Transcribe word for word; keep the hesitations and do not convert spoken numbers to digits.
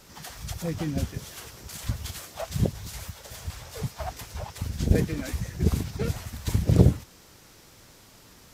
最低になってる。最低になってる。